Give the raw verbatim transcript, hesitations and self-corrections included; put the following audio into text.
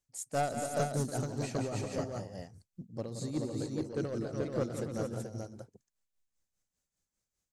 تستخدم القهوة مشروبها يعني برازيلي ولا إنجلترا ولا أمريكا ولا فنلندا؟